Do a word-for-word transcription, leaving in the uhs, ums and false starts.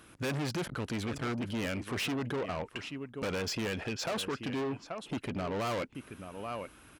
Then his difficulties with her began, for she would go out, but as he had his housework to do, he could not allow it.